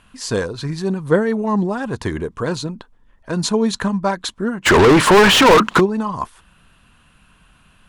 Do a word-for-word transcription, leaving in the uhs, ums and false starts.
He says he's in a very warm latitude at present, and so he's come back spiritually for a short cooling off.